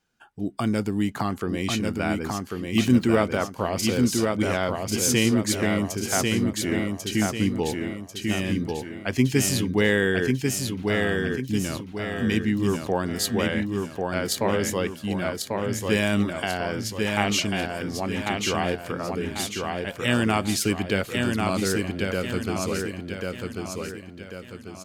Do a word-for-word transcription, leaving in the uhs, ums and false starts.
another reconfirmation another of that reconfirmation even of throughout that, that process even throughout we that have process, the same experiences the same experience two people two people I think this is where I think this is where um, you know where, maybe we were know, born this way maybe we were born as far as like you know as far as like them as passionate and wanting to drive for others drive Aaron obviously the death of his mother the death of his like the death of his like the death of his